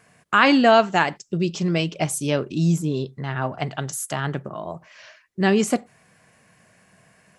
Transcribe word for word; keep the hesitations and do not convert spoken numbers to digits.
I love that we can make S E O easy now and understandable. Now, you said